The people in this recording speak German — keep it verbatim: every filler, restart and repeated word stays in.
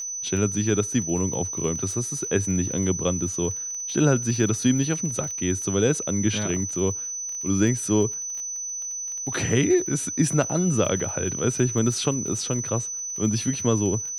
Stell halt sicher, dass die Wohnung aufgeräumt ist, dass das Essen nicht angebrannt ist. So. Stell halt sicher, dass du ihm nicht auf den Sack gehst, so, weil er ist angestrengt. Ja. So. Und du denkst so, okay, es ist eine Ansage halt. Weißt du, ich meine, das ist schon, ist schon krass. Wenn man sich wirklich mal so